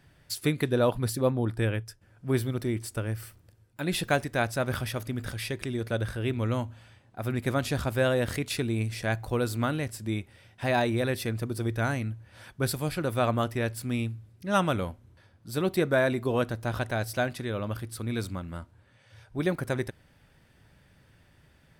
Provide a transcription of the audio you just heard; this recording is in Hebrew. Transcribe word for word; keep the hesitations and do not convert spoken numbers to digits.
אוספים כדי לערוך מסיבה מאולתרת, והוא הזמין אותי להצטרף. אני שקלתי את ההצעה וחשבתי מתחשק לי להיות ליד אחרים או לא, אבל מכיוון שהחבר היחיד שלי, שהיה כל הזמן לצדי, היה הילד שנמצא בזווית העין, בסופו של דבר אמרתי לעצמי, למה לא? זה לא תהיה בעיה לגרור את התחת העצלן שלי לעולם החיצוני לזמן מה. וויליאם כתב לי